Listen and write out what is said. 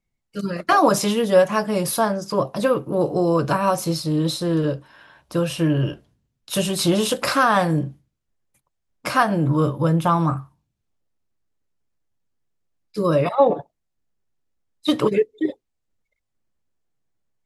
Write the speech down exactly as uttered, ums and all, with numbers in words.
对，但我其实觉得它可以算作，就我我的爱好其实是，就是就是其实是看看文文章嘛。对，然后就我觉得。